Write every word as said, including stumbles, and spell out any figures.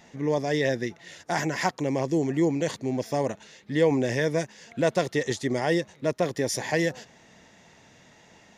بالوضعية هذه احنا حقنا مهضوم. اليوم نختموا من الثورة ليومنا هذا، لا تغطية اجتماعية لا تغطية صحية.